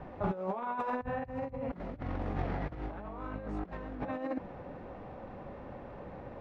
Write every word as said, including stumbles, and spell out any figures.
Otherwise